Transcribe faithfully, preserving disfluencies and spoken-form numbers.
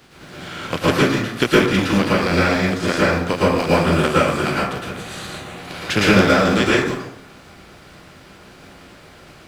to fifteen point nine percent per one hundred thousand inhabitants. Trinidad and Tobago.